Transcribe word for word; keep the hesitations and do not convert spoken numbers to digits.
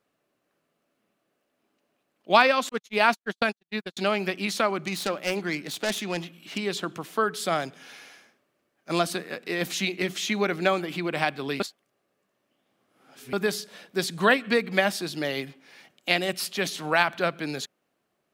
Why else would she ask her son to do this, knowing that Esau would be so angry, especially when he is her preferred son, unless if she if she would have known that he would have had to leave? So this, this great big mess is made, and it's just wrapped up in this